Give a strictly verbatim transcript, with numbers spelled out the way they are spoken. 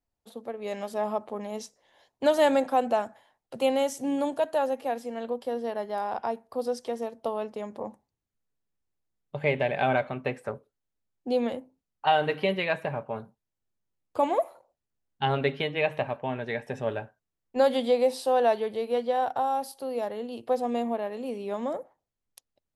súper bien, o sea, japonés, no sé, me encanta. Tienes, nunca te vas a quedar sin algo que hacer allá, hay cosas que hacer todo el tiempo. Ok, dale, ahora contexto. Dime, ¿A dónde quién llegaste a Japón? ¿cómo? ¿A dónde quién llegaste a Japón o llegaste sola? No, yo llegué sola, yo llegué allá a estudiar el, i- pues a mejorar el idioma.